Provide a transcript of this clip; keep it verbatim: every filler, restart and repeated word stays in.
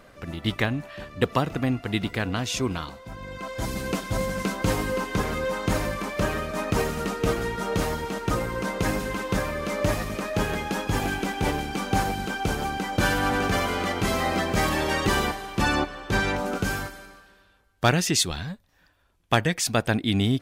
Pendidikan, Departemen Pendidikan Nasional. Para siswa, pada kesempatan ini